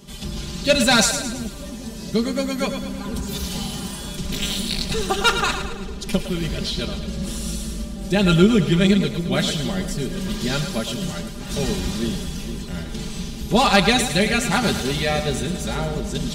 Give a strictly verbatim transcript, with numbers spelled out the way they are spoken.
Get his ass! Go, go, go, go, go! Just completely got shit on. Damn, the Lulu giving him the question mark too. The damn question mark. Holy. Alright. Well, I guess there you guys have it. The, uh, the Xin Zhao, Xin